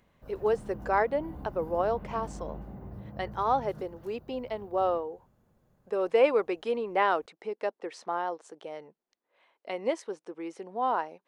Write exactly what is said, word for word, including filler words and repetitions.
It was the garden of a royal castle, and all had been weeping and woe, though they were beginning now to pick up their smiles again. And this was the reason why.